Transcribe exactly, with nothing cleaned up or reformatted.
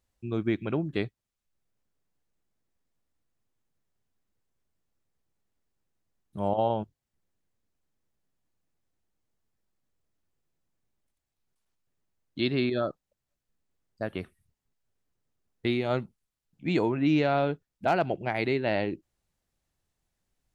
người Việt mà đúng không chị? Ồ. Vậy thì ờ, sao chị? Thì ờ, ví dụ đi ờ, đó là một ngày đi là